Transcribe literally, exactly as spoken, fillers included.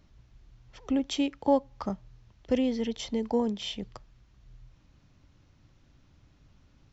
включи окко призрачный гонщик